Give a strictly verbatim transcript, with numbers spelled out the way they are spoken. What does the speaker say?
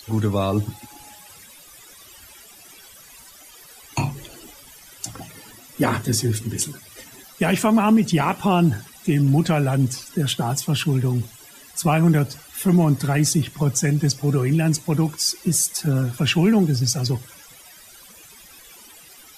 Gute Wahl. Ja, das hilft ein bisschen. Ja, ich fange mal an mit Japan, dem Mutterland der Staatsverschuldung. zweihundertfünfunddreißig Prozent des Bruttoinlandsprodukts ist äh, Verschuldung. Das ist also